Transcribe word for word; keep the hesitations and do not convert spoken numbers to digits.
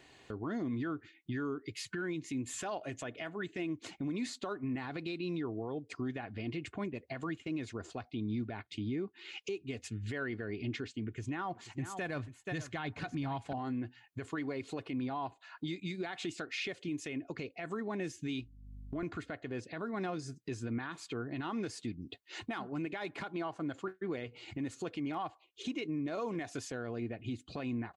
the room, you're you're experiencing self. It's like everything. And when you start navigating your world through that vantage point, that everything is reflecting you back to you, it gets very, very interesting, because now, now instead of instead this of guy cut me off on the freeway, flicking me off, you you actually start shifting, saying, okay, everyone is the one perspective is everyone else is the master and I'm the student. Now, when the guy cut me off on the freeway and is flicking me off, he didn't know necessarily that he's playing that